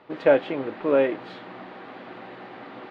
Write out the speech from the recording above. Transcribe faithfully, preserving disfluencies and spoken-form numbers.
touching the plates.